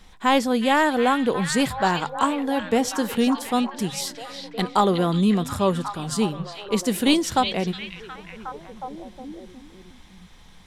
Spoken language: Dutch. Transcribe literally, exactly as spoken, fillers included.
Hij is al jarenlang de onzichtbare allerbeste vriend van Ties. En alhoewel niemand Goos het kan zien, is de vriendschap er niet.